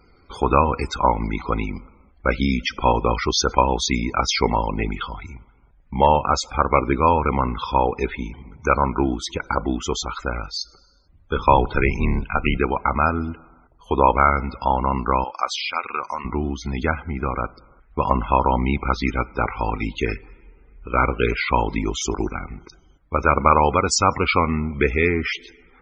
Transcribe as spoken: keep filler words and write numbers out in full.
خدا اطعام می کنیم و هیچ پاداش و سپاسی از شما نمی خواهیم. ما از پروردگارمان خائفیم در آن روز که عبوس و سخت است. به خاطر این عقیده و عمل خداوند آنان را از شر آن روز نگه می دارد و آنها را می پذیرد در حالی که غرق شادی و سرورند و در برابر صبرشان بهشت